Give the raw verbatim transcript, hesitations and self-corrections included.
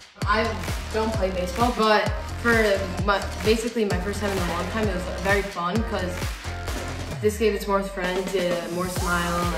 I don't play baseball, but for my, basically my first time in a long time, it was very fun because this gave its more friends, uh, more smile,